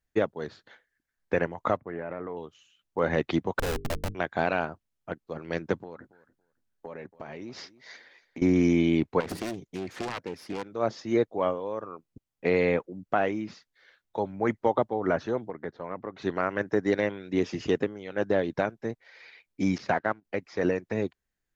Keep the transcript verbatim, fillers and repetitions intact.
pues tenemos que apoyar a los pues equipos que dan la cara actualmente por, por el país. Y pues sí, y fíjate, siendo así Ecuador eh, un país con muy poca población, porque son aproximadamente, tienen diecisiete millones de habitantes y sacan excelentes equipos